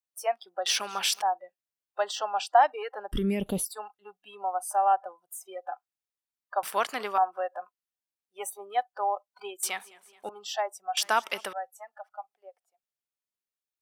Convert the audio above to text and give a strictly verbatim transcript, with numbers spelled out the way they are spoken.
оттенки в большом масштабе. В большом масштабе это, например, костюм любимого салатового цвета. Комфортно ли вам в этом? Если нет, то третье. Уменьшайте масштаб этого оттенка в комплекте.